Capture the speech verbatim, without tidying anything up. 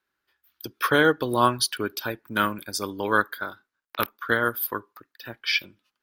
The prayer belongs to a type known as a lorica, a prayer for protection.